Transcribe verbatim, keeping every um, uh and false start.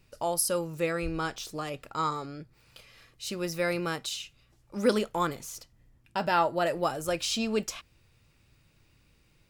Also very much like, um, she was very much really honest about what it was. Like, she would t-